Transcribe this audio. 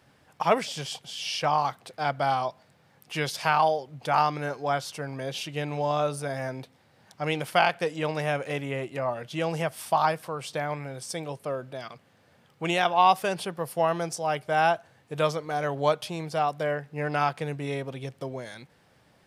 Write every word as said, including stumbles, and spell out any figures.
I was just shocked about just how dominant Western Michigan was. And, I mean, the fact that you only have eighty-eight yards, you only have five first down and a single third down. When you have offensive performance like that, it doesn't matter what team's out there, you're not going to be able to get the win.